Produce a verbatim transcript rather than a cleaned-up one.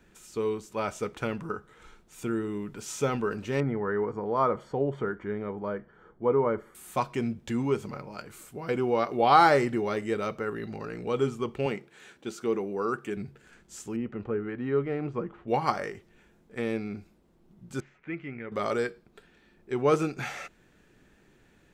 So last September through December and January was a lot of soul searching of like, what do I fucking do with my life? Why do I, why do I get up every morning? What is the point? Just go to work and sleep and play video games? Like, why? And just thinking about it, it wasn't,